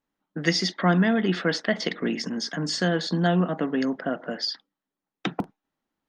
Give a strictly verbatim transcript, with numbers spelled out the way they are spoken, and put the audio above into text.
This is primarily for aesthetic reasons and serves no other real purpose.